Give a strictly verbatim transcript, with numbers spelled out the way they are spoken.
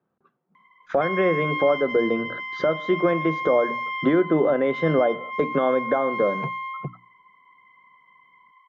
Fundraising for the building subsequently stalled due to a nationwide economic downturn.